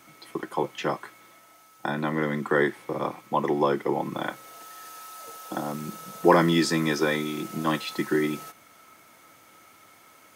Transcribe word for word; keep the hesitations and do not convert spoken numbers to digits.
for the collar chuck, and I'm going to engrave uh, my little logo on there. Um, what I'm using is a ninety degree